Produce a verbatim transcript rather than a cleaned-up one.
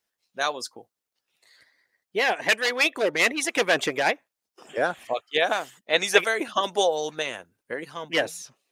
That was cool. Yeah, Henry Winkler, man. He's a convention guy. Yeah. Fuck yeah. And he's a very humble old man. Very humble. Yes.